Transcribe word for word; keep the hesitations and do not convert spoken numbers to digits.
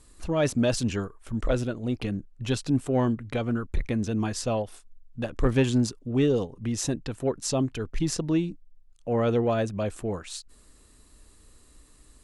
Authorized messenger from President Lincoln just informed Governor Pickens and myself that provisions will be sent to Fort Sumter peaceably or otherwise by force.